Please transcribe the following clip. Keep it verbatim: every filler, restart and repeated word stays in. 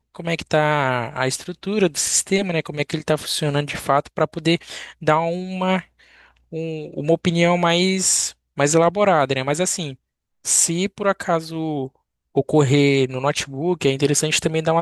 como é que está a estrutura do sistema, né? Como é que ele está funcionando de fato para poder dar uma, um- uma opinião mais, mais elaborada, né? Mas assim, se por acaso ocorrer no notebook, é interessante também dar uma